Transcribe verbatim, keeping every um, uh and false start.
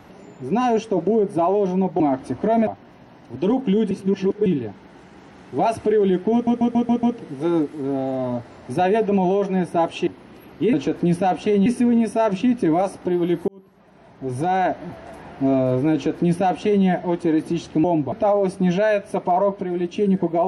Знаю, что будет заложено в акте. Кроме того, вдруг люди слушали. Вас привлекут за э, заведомо ложные сообщения. Значит, не сообщение. Если вы не сообщите, вас привлекут за э, значит, не сообщение о террористическом бомбе. Кроме того, снижается порог привлечения к уголовному